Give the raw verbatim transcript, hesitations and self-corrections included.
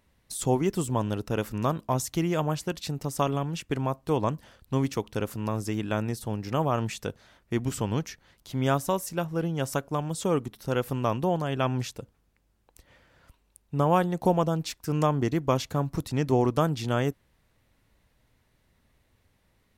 Sovyet uzmanları tarafından askeri amaçlar için tasarlanmış bir madde olan Novichok tarafından zehirlendiği sonucuna varmıştı ve bu sonuç kimyasal silahların yasaklanması örgütü tarafından da onaylanmıştı. Navalny komadan çıktığından beri Başkan Putin'i doğrudan cinayet